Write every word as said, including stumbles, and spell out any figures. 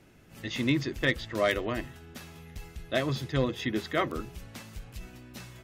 and she needs it fixed right away. That was until she discovered